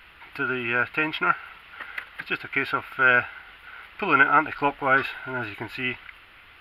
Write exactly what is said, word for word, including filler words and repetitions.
to the uh, tensioner. It's just a case of uh, pulling it anti-clockwise, and as you can see